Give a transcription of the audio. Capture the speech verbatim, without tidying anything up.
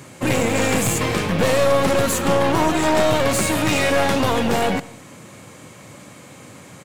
Beogradsko ludilo sviramo na